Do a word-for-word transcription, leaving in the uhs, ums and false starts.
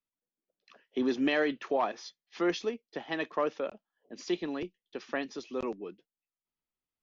He was married twice, firstly to Hannah Crowther and secondly to Frances Littlewood.